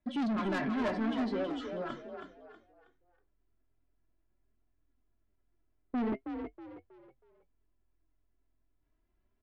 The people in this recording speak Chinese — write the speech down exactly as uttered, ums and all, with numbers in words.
剧场版它好像确实也有出了。嗯。